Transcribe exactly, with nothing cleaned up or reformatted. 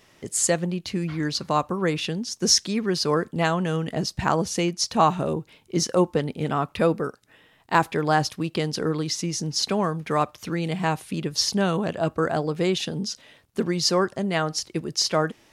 Its seventy-two years of operations, the ski resort, now known as Palisades Tahoe, is open in October. After last weekend's early season storm dropped three and a half feet of snow at upper elevations, the resort announced it would start